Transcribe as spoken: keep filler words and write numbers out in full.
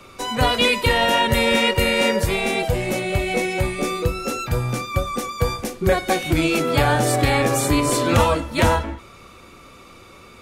Γαλλικένοι την ψυχή, με παιχνίδια, σκέψεις, λόγια.